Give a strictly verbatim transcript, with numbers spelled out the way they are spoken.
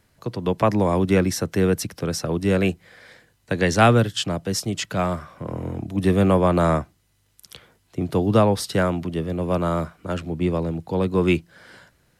ako to dopadlo a udiali sa tie veci, ktoré sa udiali, tak aj záverečná pesnička bude venovaná týmto udalostiam, bude venovaná nášmu bývalému kolegovi